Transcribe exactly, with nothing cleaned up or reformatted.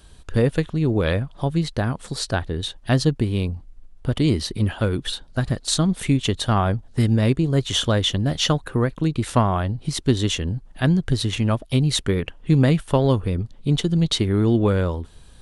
perfectly aware of his doubtful status as a being, but is in hopes that at some future time there may be legislation that shall correctly define his position and the position of any spirit who may follow him into the material world.